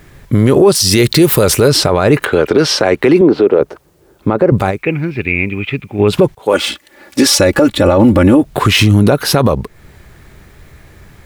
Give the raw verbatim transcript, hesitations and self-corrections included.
مےٚ اوس زیٹھِ فصلس سوارِ خٲطرٕ سایکلنگ ضرورت مگر بائیکن ہٕنٛز رینج وٕچھتھ گوس بہٕ خۄش ز سایکل چلاون بنیوو خوشی ہُند اکھ سبب۔